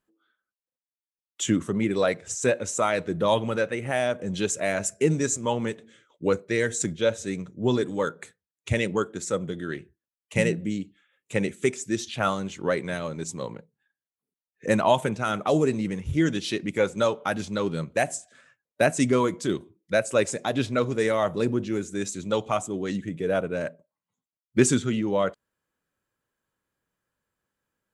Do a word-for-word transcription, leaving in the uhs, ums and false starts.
to for me to like set aside the dogma that they have and just ask in this moment what they're suggesting, will it work? Can it work to some degree? Can mm-hmm. it be, can it fix this challenge right now in this moment? And oftentimes I wouldn't even hear the shit because no, I just know them. That's that's egoic too. That's like, I just know who they are. I've labeled you as this. There's no possible way you could get out of that. This is who you are.